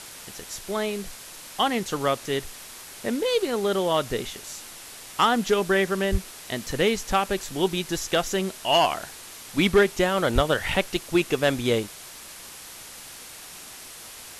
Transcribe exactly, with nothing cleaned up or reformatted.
It's explained, uninterrupted, and maybe a little audacious. I'm Joe Braverman, and today's topics we'll be discussing are: we break down another hectic week of N B A